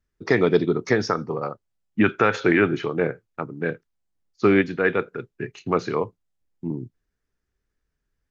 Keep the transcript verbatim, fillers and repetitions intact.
ケンが出てくるケンさんとか言った人いるんでしょうね。多分ね。そういう時代だったって聞きますよ。うん。